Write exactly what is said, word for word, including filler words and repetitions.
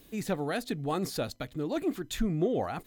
Police have arrested one suspect and they're looking for two more after